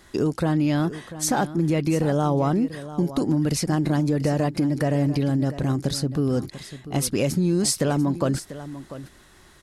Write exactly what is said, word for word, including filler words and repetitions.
Ukraina saat menjadi relawan untuk membersihkan ranjau darat di negara yang dilanda perang tersebut. S B S News telah mengkonfirmasi